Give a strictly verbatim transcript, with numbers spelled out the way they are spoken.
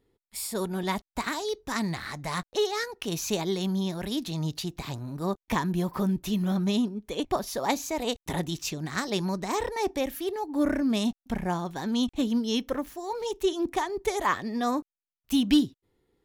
Sono la Taipa Nada e anche se alle mie origini ci tengo, cambio continuamente. Posso essere tradizionale, moderna e perfino gourmet. Provami e i miei profumi ti incanteranno. T B